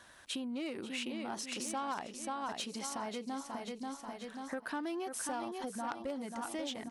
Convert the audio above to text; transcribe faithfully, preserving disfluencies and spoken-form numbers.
She knew she, she knew must she decide, must decide, but she decided nothing. Her coming itself had not been a decision.